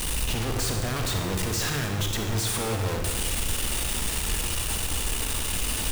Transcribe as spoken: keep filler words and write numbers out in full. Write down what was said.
He looks about him with his hand to his forehead.